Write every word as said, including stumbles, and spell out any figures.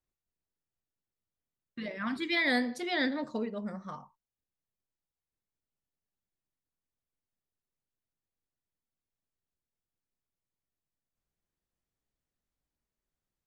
对，然后这边人这边人他们口语都很好。